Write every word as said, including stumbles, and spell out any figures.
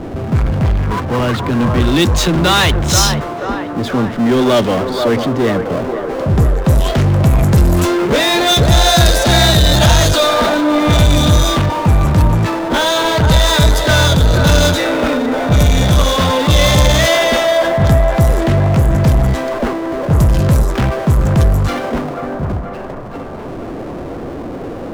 The bar's gonna be lit tonight. This one from your lover, Searching the Empire.